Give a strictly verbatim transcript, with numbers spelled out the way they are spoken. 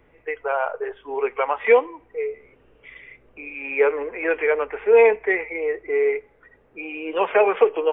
de, la, de su reclamación eh, y han ido entregando antecedentes eh, eh, y no se ha resuelto. No,